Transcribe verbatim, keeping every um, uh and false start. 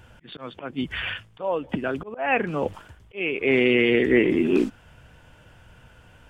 che sono stati tolti dal governo e eh,